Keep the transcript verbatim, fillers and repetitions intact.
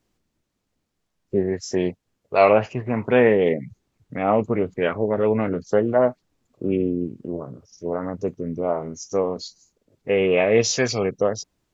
Sí, sí, sí. La verdad es que siempre me ha dado curiosidad jugar alguno de los Zelda y, y bueno, seguramente tendrá estos eh, a ese, sobre todo